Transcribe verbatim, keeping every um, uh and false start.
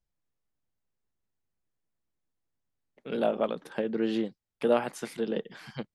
لا غلط، هيدروجين. كده واحد صفر ليا.